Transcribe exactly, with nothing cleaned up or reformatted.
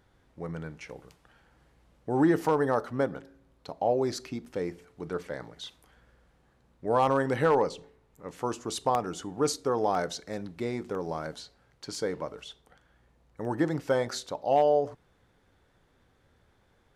women, and children. We're reaffirming our commitment to always keep faith with their families. We're honoring the heroism of first responders who risked their lives and gave their lives to save others. And we're giving thanks to all